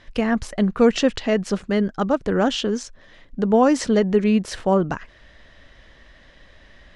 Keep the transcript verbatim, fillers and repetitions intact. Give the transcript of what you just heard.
caps and kerchiefed heads of men above the rushes, the boys let the reeds fall back.